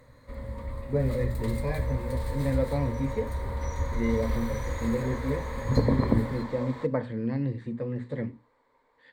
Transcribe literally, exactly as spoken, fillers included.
Bueno, este, estaba mirando acá noticias de la contratación de Rusia y definitivamente Barcelona necesita un extremo.